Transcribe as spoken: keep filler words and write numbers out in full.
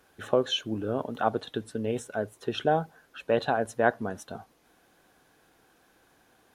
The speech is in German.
die Volksschule und arbeitete zunächst als Tischler, später als Werkmeister.